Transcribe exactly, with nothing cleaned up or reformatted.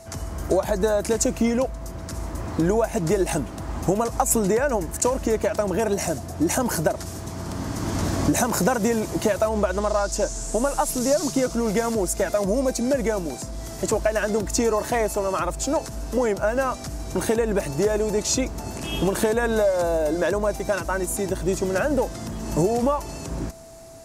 واحد ثلاثة كيلو لواحد ديال اللحم. هما الاصل ديالهم في تركيا كيعطيهم غير اللحم، اللحم خضر، اللحم خضر ديال كيعطيهم بعض المرات. هما الاصل ديالهم كياكلوا الكاموس، كيعطيهم هما تما الكاموس، حيت وقيلا عندهم كثير ورخيص ولا ما عرفت شنو. المهم انا من خلال البحث ديالي وداك الشيء ومن خلال المعلومات اللي كان عطاني السيد اللي خديته من عنده، هما